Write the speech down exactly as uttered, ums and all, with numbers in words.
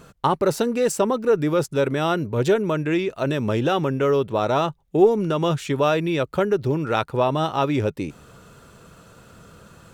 આ પ્રસંગે સમગ્ર દિવસ દરમિયાન ભજન મંડળી અને મહિલા મંડળો દ્વારા ઓમ નમઃ શિવાયની અખંડ ધૂન રાખવામાં આવી હતી.